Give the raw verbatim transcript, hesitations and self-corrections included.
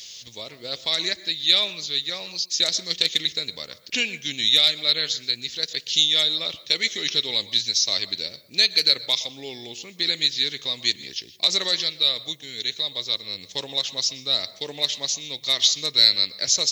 var və fəaliyyət də yalnız və yalnız siyasi möhtəkirlikdən ibarətdir. Bütün günü yayımlar ərzində nifrət və kin yayırlar. Təbii ki, ölkədə olan biznes sahibi də nə qədər baxımlı olsun, belə mediaya reklam verməyəcək. Azərbaycanda bugün reklam bazarının formalaşmasında, formalaşmasının o qarşısında dayanan əsas